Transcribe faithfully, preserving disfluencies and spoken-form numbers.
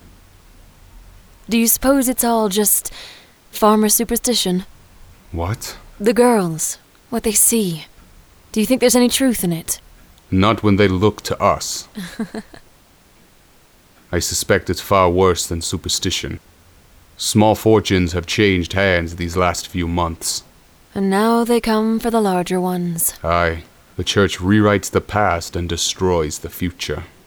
Do you suppose it's all just farmer superstition? What? The girls. What they see. Do you think there's any truth in it? Not when they look to us. I suspect it's far worse than superstition. Small fortunes have changed hands these last few months. And now they come for the larger ones. Aye. The church rewrites the past and destroys the future.